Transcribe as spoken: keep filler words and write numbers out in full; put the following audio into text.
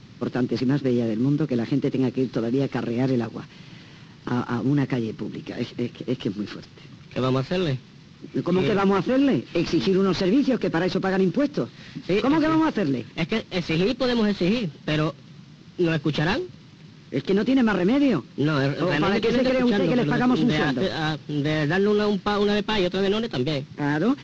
importantes y más bella del mundo que la gente tenga que ir todavía a carrear el agua a, a una calle pública. Es, es, es que es muy fuerte. ¿Qué vamos a hacerle? ¿Cómo que vamos a hacerle? Exigir unos servicios que para eso pagan impuestos. Sí, ¿Cómo que vamos a hacerle? Es que exigir podemos exigir, pero ¿nos escucharán? Es que no tiene más remedio. No, el remedio ¿Para qué se cree usted que les pagamos un sueldo? De, de, de darle una, un pa, una de paz y otra de none también. Claro.